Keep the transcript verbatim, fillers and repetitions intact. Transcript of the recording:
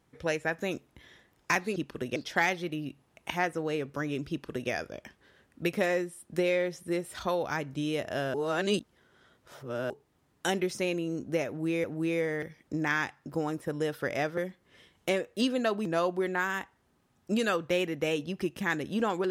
place. I think, I think people together. Tragedy has a way of bringing people together, because there's this whole idea of understanding that we're we're not going to live forever, and even though we know we're not, you know, day to day, you could kind of you don't really